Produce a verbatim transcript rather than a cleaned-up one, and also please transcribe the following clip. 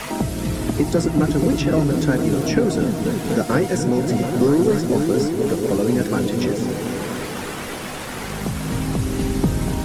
It doesn't matter which helmet type you have chosen, the I S Multi always offers the following advantages.